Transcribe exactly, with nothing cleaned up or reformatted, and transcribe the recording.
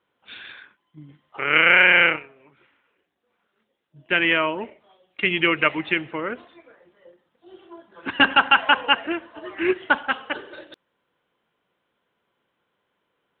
Danielle, can you do a double chin for us?